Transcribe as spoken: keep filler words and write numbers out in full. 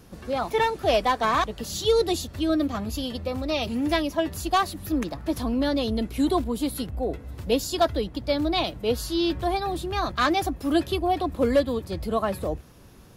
좋고요. 트렁크에다가 이렇게 씌우듯이 끼우는 방식이기 때문에 굉장히 설치가 쉽습니다. 앞에 정면에 있는 뷰도 보실 수 있고 메쉬가 또 있기 때문에 메쉬 또 해놓으시면 안에서 불을 켜고 해도 벌레도 이제 들어갈 수 없고